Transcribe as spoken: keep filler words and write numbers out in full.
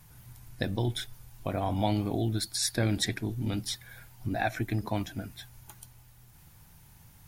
They built what are among the oldest stone settlements on the African continent.